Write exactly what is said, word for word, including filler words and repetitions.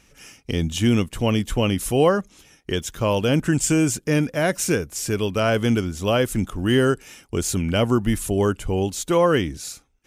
in June of twenty twenty-four. It's called Entrances and Exits. It'll dive into his life and career with some never-before-told stories.